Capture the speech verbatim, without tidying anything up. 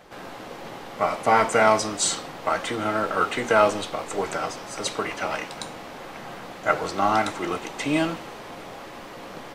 by five thousandths by two hundred, or two thousandths by four thousandths. That's pretty tight. That was nine. If we look at ten,